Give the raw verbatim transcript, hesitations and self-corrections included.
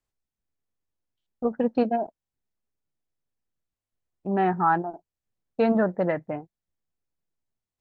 तो फिर चीजें, नहीं हाँ, नहीं, चेंज होते रहते हैं।